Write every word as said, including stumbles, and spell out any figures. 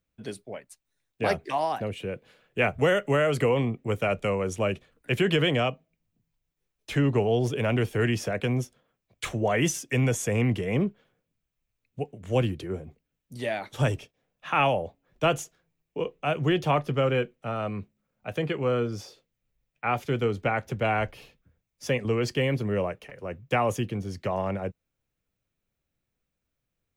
at this point. Yeah. My God. No shit. Yeah. Where where I was going with that though is like if you're giving up two goals in under thirty seconds twice in the same game, wh- what are you doing? Yeah. Like how? That's well, I, we had talked about it. Um, I think it was after those back-to-back Saint Louis games, and we were like, okay, like Dallas Eakins is gone. I